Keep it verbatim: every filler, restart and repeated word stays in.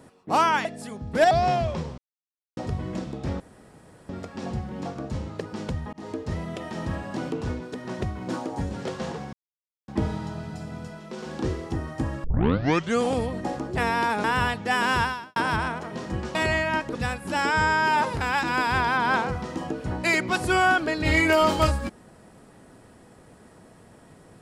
All right, you bitch. Voodoo, da da, era dançar. E passou a menina.